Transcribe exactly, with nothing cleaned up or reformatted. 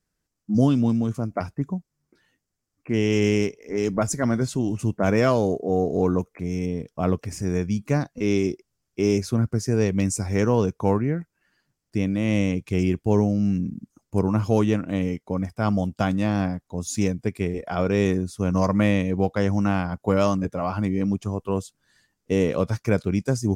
muy, muy, muy fantástico, que eh, básicamente su, su tarea o, o, o lo que, a lo que se dedica eh, es una especie de mensajero o de courier. Tiene que ir por, un, por una joya eh, con esta montaña consciente que abre su enorme boca y es una cueva donde trabajan y viven muchos otros, eh, otras criaturitas y